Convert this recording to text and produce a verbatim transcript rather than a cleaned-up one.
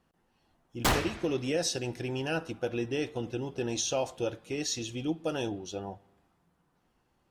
Il pericolo di essere incriminati per le idee contenute nei software che si sviluppano e usano.